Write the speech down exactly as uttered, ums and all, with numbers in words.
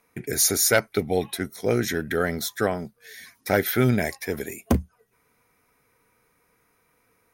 It is susceptible to closure during strong typhoon activity.